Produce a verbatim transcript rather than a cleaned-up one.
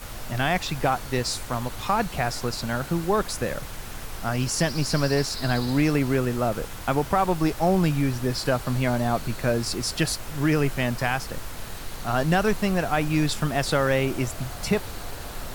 And I actually got this from a podcast listener who works there. Uh, he sent me some of this, and I really, really love it. I will probably only use this stuff from here on out because it's just really fantastic. Uh, another thing that I use from S R A is the tip